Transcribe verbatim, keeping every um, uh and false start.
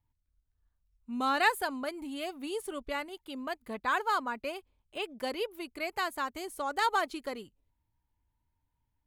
મારા સંબંધીએ વીસ રૂપિયાની કિંમત ઘટાડવા માટે એક ગરીબ વિક્રેતા સાથે સોદાબાજી કરી.